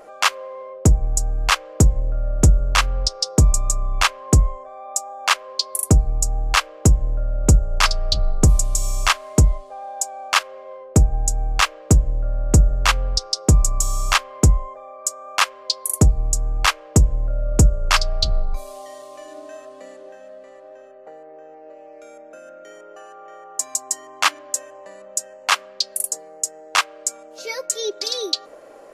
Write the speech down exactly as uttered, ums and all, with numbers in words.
Chucky B.